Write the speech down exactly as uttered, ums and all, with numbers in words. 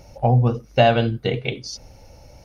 over seven decades.